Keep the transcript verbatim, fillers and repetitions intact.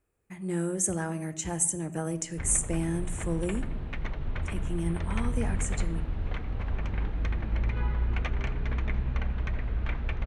Our nose, allowing our chest and our belly to expand fully, taking in all the oxygen we